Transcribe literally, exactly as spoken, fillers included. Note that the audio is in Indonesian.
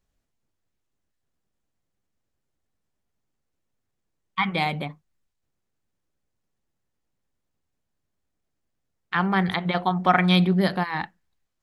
Ada, ada. Aman, ada kompornya juga, Kak.